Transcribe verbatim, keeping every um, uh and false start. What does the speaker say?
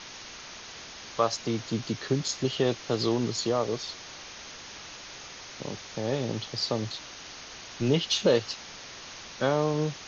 Was, die, die, die künstliche Person des Jahres? Okay, interessant. Nicht schlecht. Ähm,